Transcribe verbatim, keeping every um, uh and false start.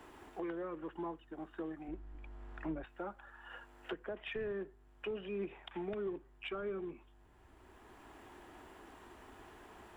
появяват в малките населени места. Така че този мой отчаян